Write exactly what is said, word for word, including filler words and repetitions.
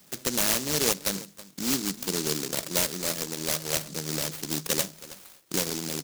പെട്ടെന്ന് ഈ വിക്റുകൊള്ളുക. ലാ ഇലാഹ ഇല്ലല്ലാഹു വഹ്ദഹു ലാ ശരീക ലഹു ലഹുൽ